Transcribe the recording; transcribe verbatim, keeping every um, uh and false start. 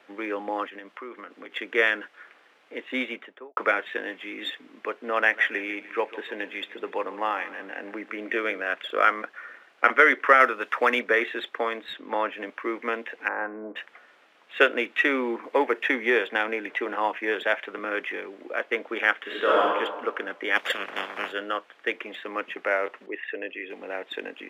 real margin improvement, which again, it's easy to talk about synergies, but not actually drop the synergies to the bottom line, and, and we've been doing that. So I'm I'm very proud of the twenty basis points margin improvement, and certainly two over two years now, nearly two and a half years after the merger, I think we have to start just looking at the absolute numbers and not thinking so much about with synergies and without synergies.